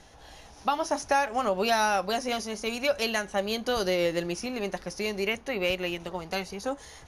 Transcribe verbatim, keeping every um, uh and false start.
Vamos a estar, bueno, voy a voy a enseñaros en este vídeo el lanzamiento de, del misil mientras que estoy en directo y voy a ir leyendo comentarios y eso.